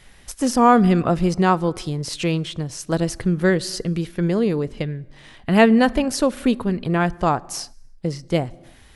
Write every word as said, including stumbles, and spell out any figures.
To disarm him of his novelty and strangeness, let us converse and be familiar with him, and have nothing so frequent in our thoughts as death.